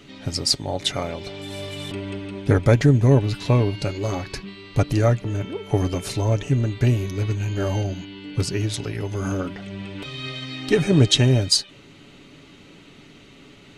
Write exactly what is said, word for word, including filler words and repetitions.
as a small child. Their bedroom door was closed and locked, but the argument over the flawed human being living in their home was easily overheard. Give him a chance.